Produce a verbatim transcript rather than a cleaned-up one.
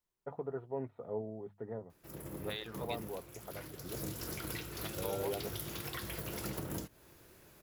تاخد ريسبونس او استجابه. بس حلو طبعا جدا. بيبقى في حاجات كتير. من آه جوه. يعني